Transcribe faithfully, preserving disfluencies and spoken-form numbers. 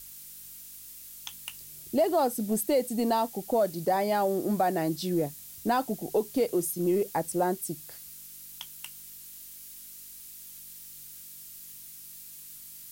Lagos bụ steeti dị n'akụkụ ọdịda anyanwụ mba Naịjirịa, n'akụkụ oke osimiri Atlantic.